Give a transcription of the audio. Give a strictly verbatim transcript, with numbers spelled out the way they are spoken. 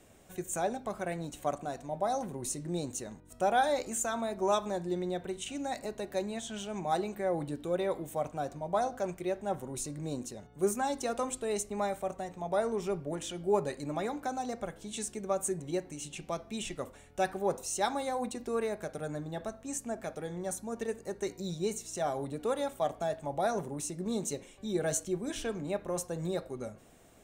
официально похоронить Fortnite Mobile в ру-сегменте. Вторая и самая главная для меня причина — это, конечно же, маленькая аудитория у Fortnite Mobile конкретно в ру-сегменте. Вы знаете о том, что я снимаю Fortnite Mobile уже больше года, и на моем канале практически двадцать две тысячи подписчиков. Так вот, вся моя аудитория, которая на меня подписана, которая меня смотрит, это и есть вся аудитория Fortnite Mobile в ру-сегменте, и расти выше мне просто некуда.